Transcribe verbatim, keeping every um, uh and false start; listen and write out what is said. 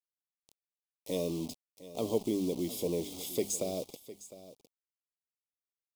And I'm hoping that we finish, fix that, fix that.